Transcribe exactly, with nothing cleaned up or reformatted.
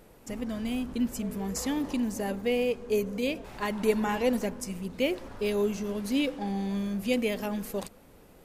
Vous avez donné une subvention qui nous avait aidé à démarrer nos activités et aujourd'hui, on vient de renforcer.